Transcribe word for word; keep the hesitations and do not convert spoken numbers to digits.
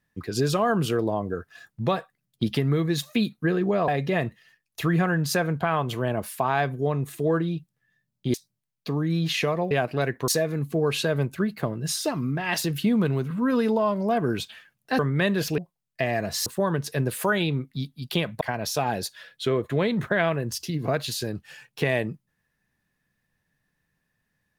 because his arms are longer, but he can move his feet really well. Again, three hundred seven pounds, ran a five one forty. He's three shuttle, the athletic seven four seven three cone. This is a massive human with really long levers. That's tremendously and a performance, and the frame you, you can't buy kind of size. So if Dwayne Brown and Steve Hutchison can